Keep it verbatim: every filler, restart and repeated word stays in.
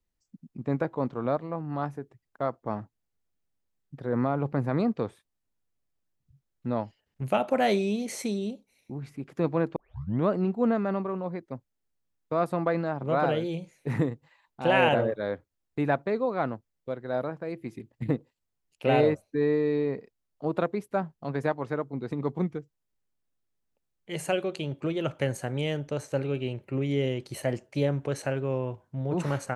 Intentas controlarlo, más se te escapa. Entre más los pensamientos. No. Va por ahí, sí, Uy, sí, es que te me pone todo. No, ninguna me ha nombrado un objeto. Todas son vainas va por raras. ahí. A ver, a ver, Claro, a ver. Si la pego, gano, porque la verdad está difícil. claro. Este, otra pista, aunque sea por cero punto cinco puntos. Es algo que incluye los pensamientos, es algo que incluye quizá el tiempo, es algo mucho Uf, más